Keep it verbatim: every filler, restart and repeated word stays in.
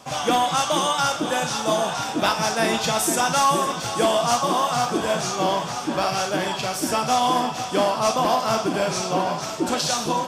یا ابا عبدالله و علیک السلام یا ابا عبدالله و علیک السلام یا ابا عبدالله تشهد